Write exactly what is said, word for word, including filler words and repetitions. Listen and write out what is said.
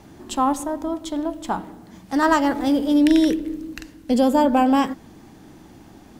چهارصد و چهل و چهار. اینا اگر اینمی اجازه رو بر من